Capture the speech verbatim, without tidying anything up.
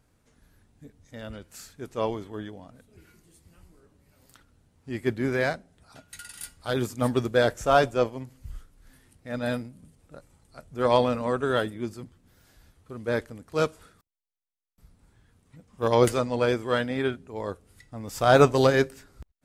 and it's it's always where you want it. You could do that. I just number the back sides of them, and then they're all in order. I use them, put them back in the clip. They're always on the lathe where I need it, or on the side of the lathe.